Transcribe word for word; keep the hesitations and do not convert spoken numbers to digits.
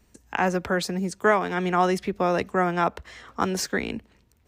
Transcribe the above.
as a person he's growing. I mean, all these people are like growing up on the screen.